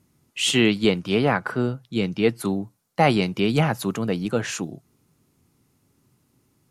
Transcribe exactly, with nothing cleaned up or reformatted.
是眼蝶亚科眼蝶族带眼蝶亚族中的一个属。